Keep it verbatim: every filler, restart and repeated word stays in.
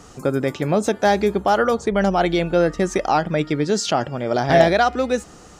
को तो देखने मिल सकता है, क्योंकि पैराडॉक्स इवेंट हमारे गेम का छह से आठ मई के बीच स्टार्ट होने वाला है। अगर आप लोग इस